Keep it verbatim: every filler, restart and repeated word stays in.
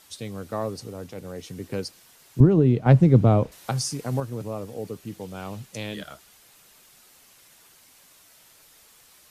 interesting regardless with our generation, because really I think about, I see, I'm working with a lot of older people now, and yeah.